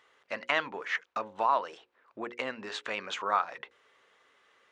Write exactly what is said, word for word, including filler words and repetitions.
An ambush, a volley, would end this famous ride.